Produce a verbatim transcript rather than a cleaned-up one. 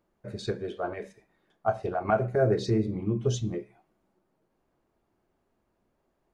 que se desvanece hacia la marca de seis minutos y medio.